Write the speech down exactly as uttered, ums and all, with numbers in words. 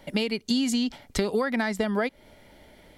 It made it easy to organize them right